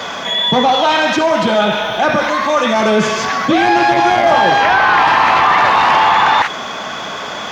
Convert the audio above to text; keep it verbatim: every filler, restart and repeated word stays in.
From Atlanta, Georgia, epic recording artist, The Indigo Girls.